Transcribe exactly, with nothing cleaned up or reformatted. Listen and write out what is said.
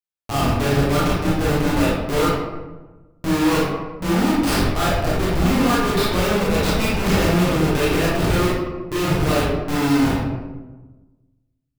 Um, there's a bunch of people who like work who I, I think we want to explain that speaking to anyone in the Vegas episode is like the